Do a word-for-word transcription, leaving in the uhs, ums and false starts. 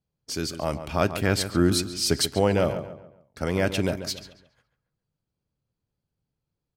This is on Podcast Cruise six point oh. Coming at you next.